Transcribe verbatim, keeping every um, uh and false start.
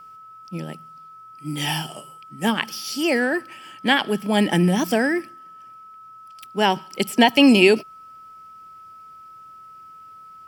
And you're like, no, not here, not with one another. Well, it's nothing new.